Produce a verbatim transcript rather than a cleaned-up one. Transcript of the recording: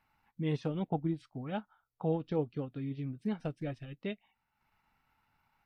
名将の国立公や校長卿という人物が殺害されて、